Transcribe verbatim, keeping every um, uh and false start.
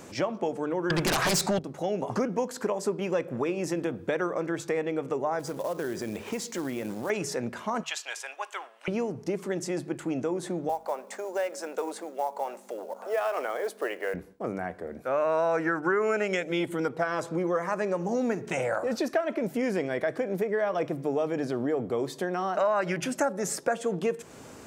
jump over in order to get a high school diploma. Good books could also be like ways into better understanding of the lives of others, and history and race and consciousness, and what the real difference is between those who walk on two legs and those who walk on four. Yeah, I don't know. It was pretty good. Wasn't that good. Oh, you're ruining it, me from the past. We were having a moment there. It's just kind of confusing. Like, I couldn't figure out like if Beloved is a real ghost or not. Oh, you just have this special gift.